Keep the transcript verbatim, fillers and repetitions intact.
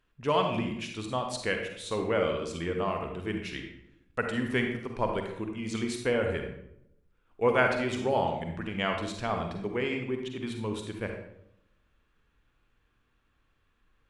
John Leech does not sketch so well as Leonardo da Vinci, but do you think that the public could easily spare him, or that he is wrong in bringing out his talent in the way in which it is most effective?